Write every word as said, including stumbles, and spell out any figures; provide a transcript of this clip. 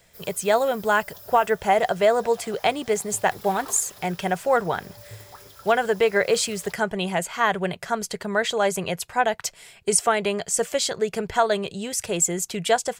It's yellow and black quadruped available to any business that wants and can afford one. One of the bigger issues the company has had when it comes to commercializing its product is finding sufficiently compelling use cases to justify